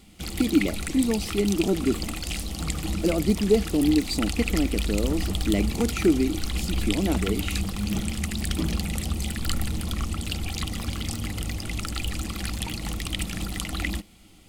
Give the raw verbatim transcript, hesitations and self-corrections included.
Quelle est la plus ancienne grotte de France? Alors, découverte en mille neuf cent quatre-vingt-quatorze, la grotte Chauvet, située en Ardèche.